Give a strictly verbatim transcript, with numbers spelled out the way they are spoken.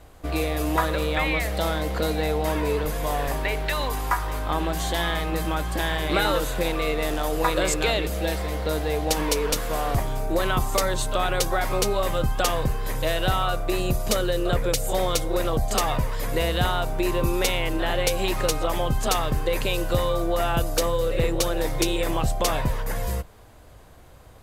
Getting money, I'ma stun cause they want me to fall. They do. I'ma shine, it's my time. Independent and I'm winning. Let's get it. Flexing cause they want me to fall. When I first started rapping, whoever thought that I'd be pulling up in phones with no top, that I'd be the man. Now they hate cause I'm on top. They can't go where I go, they wanna be in my spot.